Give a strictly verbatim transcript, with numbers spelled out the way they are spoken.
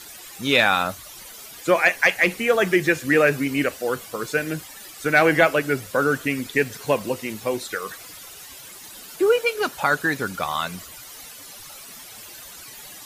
Yeah. So I, I, I feel like they just realized we need a fourth person. So now we've got like this Burger King Kids Club looking poster. Do we think the Parkers are gone?